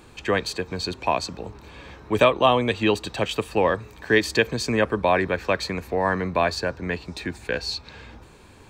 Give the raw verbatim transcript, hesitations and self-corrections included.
joint stiffness as possible. Without allowing the heels to touch the floor, create stiffness in the upper body by flexing the forearm and bicep and making two fists.